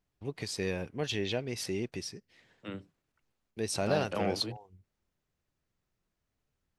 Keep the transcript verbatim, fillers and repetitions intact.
J'avoue que c'est. euh, Moi, j'ai jamais essayé P C, Hmm. mais ça a l'air Ouais, en vrai. intéressant.